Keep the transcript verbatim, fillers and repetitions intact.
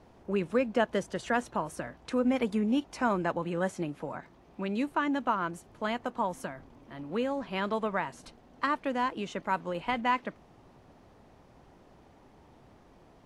We've rigged up this distress pulsar to emit a unique tone that we'll be listening for. When you find the bombs, plant the pulsar, and we'll handle the rest. After that, you should probably head back to...